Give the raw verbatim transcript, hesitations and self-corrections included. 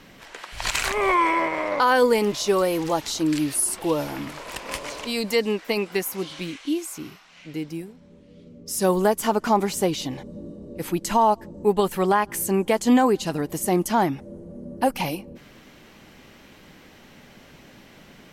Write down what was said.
I'll enjoy watching you squirm. You didn't think this would be easy, did you? So let's have a conversation. If we talk, we'll both relax and get to know each other at the same time. Okay.